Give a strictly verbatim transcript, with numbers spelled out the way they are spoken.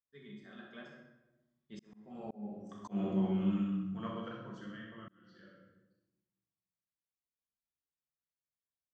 de que iniciaran las clases, hicimos como, como por un, una u otra excursión ahí por la universidad.